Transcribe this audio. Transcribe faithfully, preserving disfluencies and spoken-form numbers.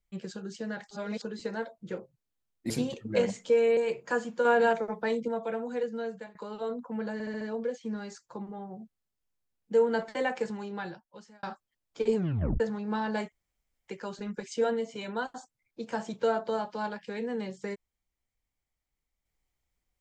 que solucionar, que solucionar yo. Y es que casi toda la ropa íntima para mujeres no es de algodón como la de hombres, sino es como de una tela que es muy mala, o sea, que es muy mala y te causa infecciones y demás, y casi toda, toda, toda la que venden es de